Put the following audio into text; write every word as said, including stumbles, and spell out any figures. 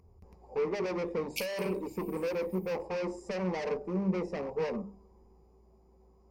Juega de defensor y su primer equipo fue San Martín de San Juan.